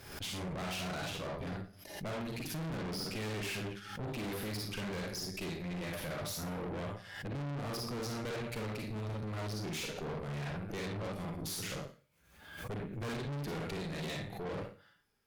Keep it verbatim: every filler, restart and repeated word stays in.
sok vásárlás alapján. Bár mondjuk itt felmerül az a kérdés, hogy oké, okay, a Facebook rendelkezik két milliárd felhasználóval, de nem azokkal az emberekkel, akik mondhatnak már az ősekorban jár, például hatvan húszosak. Hogy velük mi történne ilyenkor?